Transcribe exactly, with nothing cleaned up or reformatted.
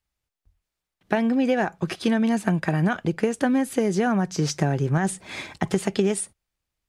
番組ではお聞きの皆さんからのリクエストメッセージをお待ちしております。宛先です。